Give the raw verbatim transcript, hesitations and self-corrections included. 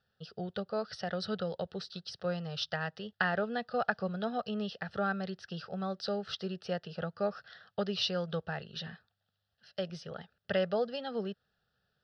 útokoch sa rozhodol opustiť Spojené štáty a rovnako ako mnoho iných afroamerických umelcov v štyridsiatych rokoch odišiel do Paríža v exile. Pre Baldwinovú